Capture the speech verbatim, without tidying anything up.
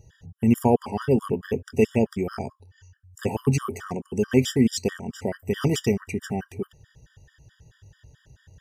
and you fall off a little bit, they help you out. They hold you accountable. They make sure you stay on track. They understand what you're trying to do.